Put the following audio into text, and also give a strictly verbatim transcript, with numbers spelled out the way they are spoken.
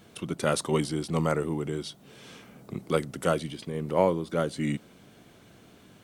That's what the task always is, no matter who it is. Like the guys you just named, all those guys, he